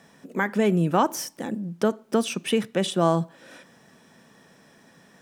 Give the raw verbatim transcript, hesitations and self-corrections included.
maar ik weet niet wat. Nou, dat, dat is op zich best wel